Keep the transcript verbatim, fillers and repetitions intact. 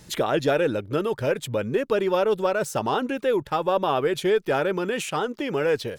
આજકાલ જ્યારે લગ્નનો ખર્ચ બંને પરિવારો દ્વારા સમાન રીતે ઉઠાવવામાં આવે છે, ત્યારે મને શાંતિ મળે છે.